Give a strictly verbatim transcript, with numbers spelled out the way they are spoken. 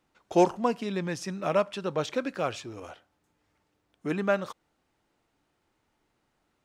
Korkma kelimesinin Arapçada başka bir karşılığı var. وَلِمَنْ